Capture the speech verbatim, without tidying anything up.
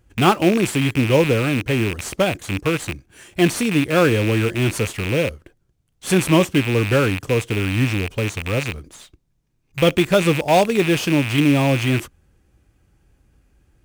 not only so you can go there and pay your respects in person and see the area where your ancestor lived, since most people are buried close to their usual place of residence, but because of all the additional genealogy information